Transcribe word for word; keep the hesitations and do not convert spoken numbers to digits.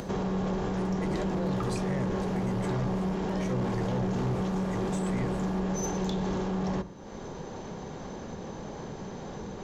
They kept hold of his hand as it began trembling, showing the old woman that he was fearful.